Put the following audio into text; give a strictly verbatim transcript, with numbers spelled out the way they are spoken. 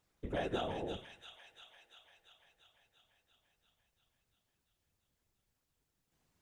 Perdão.